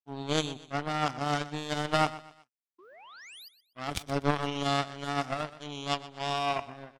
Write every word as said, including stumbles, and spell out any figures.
فلا هادي له، وأشهد أن لا إله إلا الله